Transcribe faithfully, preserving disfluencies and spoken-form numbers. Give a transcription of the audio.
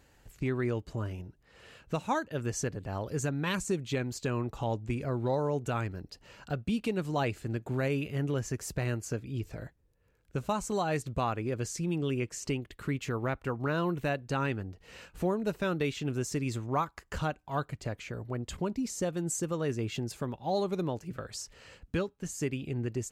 ethereal plane. The heart of the Citadel is a massive gemstone called the Auroral Diamond, a beacon of life in the gray, endless expanse of ether. The fossilized body of a seemingly extinct creature wrapped around that diamond formed the foundation of the city's rock-cut architecture when twenty-seven civilizations from all over the multiverse built the city in the distant